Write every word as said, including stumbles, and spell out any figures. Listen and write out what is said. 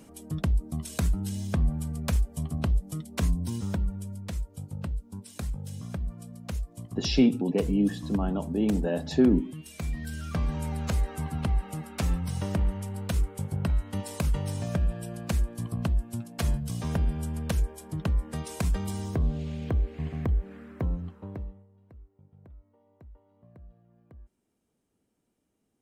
The sheep will get used to my not being there too.